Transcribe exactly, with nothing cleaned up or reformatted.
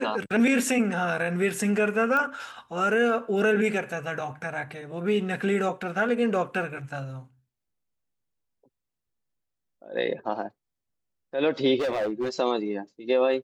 था। रणवीर सिंह, हाँ रणवीर सिंह करता था। और ओरल भी करता था डॉक्टर आके, वो भी नकली डॉक्टर था लेकिन डॉक्टर करता था वो। अरे हाँ। चलो ठीक है भाई, मैं समझ गया, ठीक है भाई।